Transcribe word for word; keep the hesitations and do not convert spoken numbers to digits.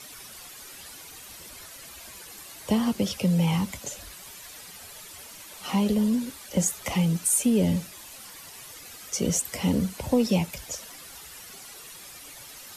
Da habe ich gemerkt, Heilung ist kein Ziel, sie ist kein Projekt.